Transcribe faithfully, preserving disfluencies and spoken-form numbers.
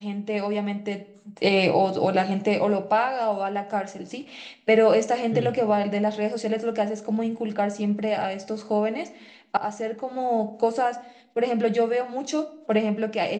gente obviamente eh, o, o la gente o lo paga o va a la cárcel, ¿sí? Pero esta gente lo Mm, que va de las redes sociales lo que hace es como inculcar siempre a estos jóvenes a hacer como cosas, por ejemplo, yo veo mucho, por ejemplo, que